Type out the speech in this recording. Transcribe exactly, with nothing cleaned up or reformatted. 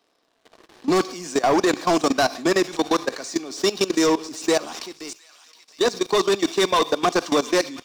Not easy. I wouldn't count on that. Many people go to the casinos thinking they'll, it's their lucky day. Just because when you came out, the matatu was there, you